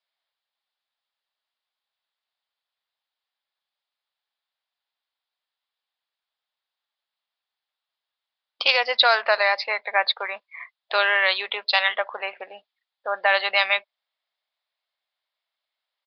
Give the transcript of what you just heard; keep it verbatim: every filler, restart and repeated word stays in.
ঠিক আছে, চল তাহলে আজকে একটা কাজ করি, তোর ইউটিউব চ্যানেলটা খুলেই ফেলি। তোর দ্বারা যদি আমি